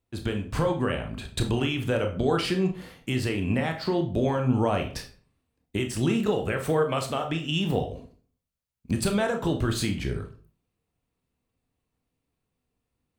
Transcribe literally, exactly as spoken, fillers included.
has been programmed to believe that abortion is a natural-born right. It's legal, therefore it must not be evil. It's a medical procedure.